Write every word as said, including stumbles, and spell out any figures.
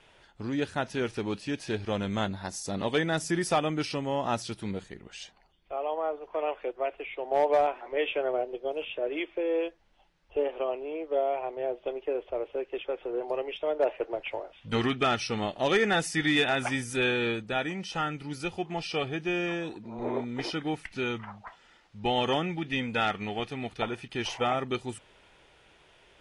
روی خط ارتباطی تهران من هستن. آقای نصیری سلام به شما، عصرتون بخیر باشه. سلام عرض میکنم خدمت شما و همه شنوندگان شریف تهرانی و همه عزیزانی که در سراسر کشور صدای ما رو میشنون. در خدمت شما هستم. درود بر شما آقای نصیری عزیز. در این چند روزه خب ما شاهد میشه گفت باران بودیم در نقاط مختلفی کشور، به خصوص